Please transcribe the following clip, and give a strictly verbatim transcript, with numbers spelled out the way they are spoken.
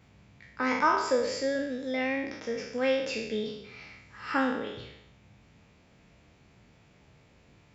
I also soon learned the way to be hungry.